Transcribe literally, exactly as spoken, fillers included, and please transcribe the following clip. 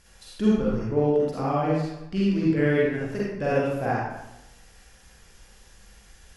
stupidly rolled its eyes, deeply buried in a thick bed of fat.